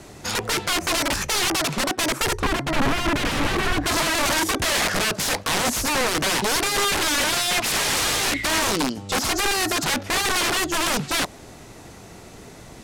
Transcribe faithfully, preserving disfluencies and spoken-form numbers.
사진에서 잘 표현을 해주고 있죠.